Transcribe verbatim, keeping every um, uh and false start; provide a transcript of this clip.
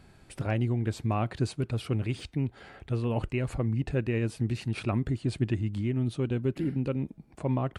Reinigung des Marktes wird das schon richten. Das ist auch der Vermieter, der jetzt ein bisschen schlampig ist mit der Hygiene und so, der wird eben dann vom Markt